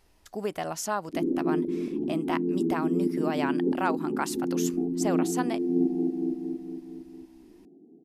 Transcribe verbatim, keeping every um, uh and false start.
kuvitella saavutettavan. Entä mitä on nykyajan rauhankasvatus? Seurassanne